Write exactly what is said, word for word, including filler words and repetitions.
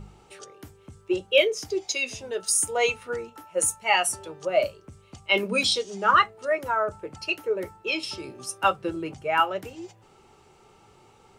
The institution of slavery has passed away, and we should not bring our particular issues of the legality